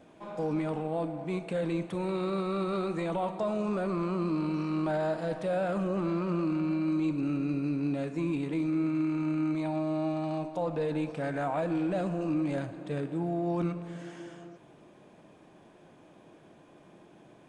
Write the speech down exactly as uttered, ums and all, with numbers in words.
من ربك لتنذر قوما ما أتاهم من نذير من قبلك لعلهم يهتدون